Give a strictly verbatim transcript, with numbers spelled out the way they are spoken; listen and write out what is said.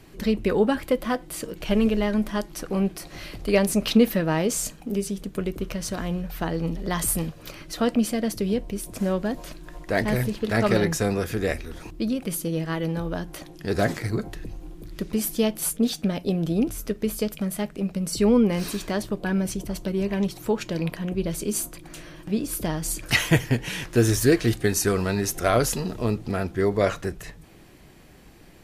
Betrieb beobachtet hat, kennengelernt hat und die ganzen Kniffe weiß, die sich die Politiker so einfallen lassen. Es freut mich sehr, dass du hier bist, Norbert. Danke, herzlich willkommen. Danke Alexandra für die Einladung. Wie geht es dir gerade, Norbert? Ja, danke, gut. Du bist jetzt nicht mehr im Dienst, du bist jetzt, man sagt, in Pension nennt sich das, wobei man sich das bei dir gar nicht vorstellen kann, wie das ist. Wie ist das? Das ist wirklich Pension. Man ist draußen und man beobachtet